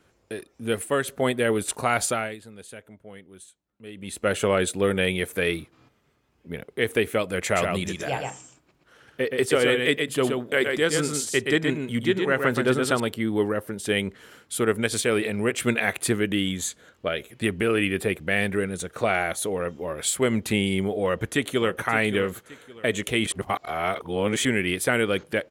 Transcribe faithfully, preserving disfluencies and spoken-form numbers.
the first point there was class size, and the second point was maybe specialized learning if they, you know, if they felt their child, child needed that. Yes. It, it, so it, it, it, so so it doesn't. It didn't. You didn't reference. It doesn't sound like you were referencing sort of necessarily enrichment activities, like the ability to take Mandarin as a class, or a, or a swim team, or a particular kind of particular education. Uh, opportunity. It sounded like that.